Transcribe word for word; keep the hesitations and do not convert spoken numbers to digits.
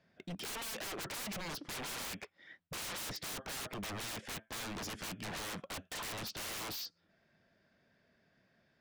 you can't, uh, we're kind of getting this point where, like, the star power can be really effective, as if, like, you have a ton of stars.